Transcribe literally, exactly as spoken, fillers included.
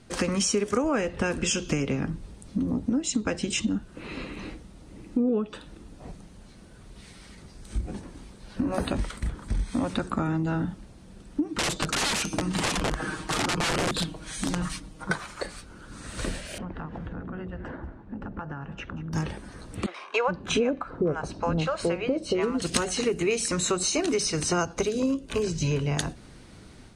Это не серебро, это бижутерия. Вот. Ну, симпатично. Вот. Вот, так. Вот такая, да. Ну, просто да. Вот так вот выглядит. Это подарочек нам дали. И вот чек у нас получился. Видите, мы заплатили две тысячи семьсот семьдесят за три изделия.